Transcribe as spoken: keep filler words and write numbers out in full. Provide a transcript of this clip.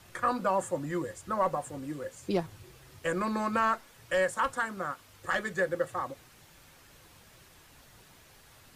come down from U S. Now about from U S. Yeah. And no no na eh that time na private jet never farm.